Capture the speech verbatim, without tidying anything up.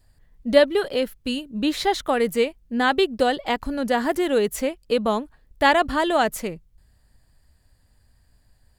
WFP বিশ্বাস করে যে নাবিকদল এখনও জাহাজে রয়েছে এবং তারা ভাল আছে।